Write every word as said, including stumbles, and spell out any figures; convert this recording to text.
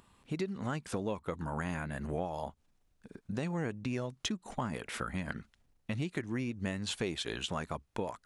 He didn't like the look of Moran and Wall. They were a deal too quiet for him, and he could read men's faces like a book.